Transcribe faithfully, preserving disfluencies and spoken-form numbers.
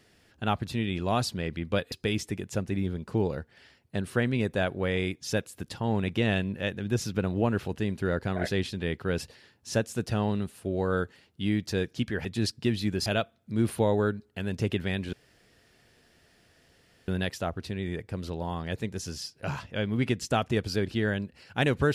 an opportunity lost maybe, but space to get something even cooler. And framing it that way sets the tone, again, and this has been a wonderful theme through our conversation today, Chris, sets the tone for you to keep your head, just gives you the setup, move forward, and then take advantage of the next opportunity that comes along. I think this is, uh, I mean, we could stop the episode here. And I know personally,